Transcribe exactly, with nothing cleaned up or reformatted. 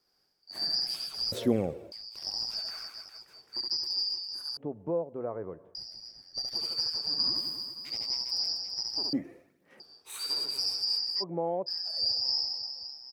Au bord de la révolte. Augmente.